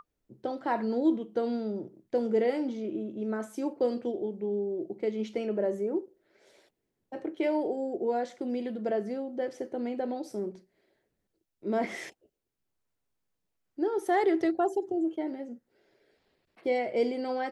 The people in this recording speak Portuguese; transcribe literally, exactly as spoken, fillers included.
tão carnudo, tão, tão grande e, e macio quanto o, do, o que a gente tem no Brasil. É porque eu, eu, eu acho que o milho do Brasil deve ser também da Monsanto. Mas, não, sério, eu tenho quase certeza que é mesmo. Que é, ele não é